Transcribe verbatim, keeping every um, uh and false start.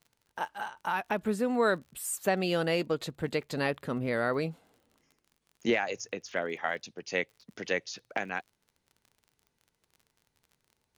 I, I presume we're semi-unable to predict an outcome here, are we? Yeah, it's it's very hard to predict, predict and